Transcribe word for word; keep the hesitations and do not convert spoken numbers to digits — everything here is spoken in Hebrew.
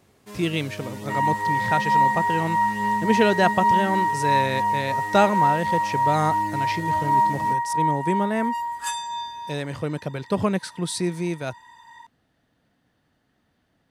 טירים של רמות תמיכה שיש לנו בפטריון. למי שלא יודע, פטריון זה אתר, מערכת שבה אנשים יכולים לתמוך ביוצרים אהובים עליהם, הם יכולים לקבל תוכן אקסקלוסיבי, וה...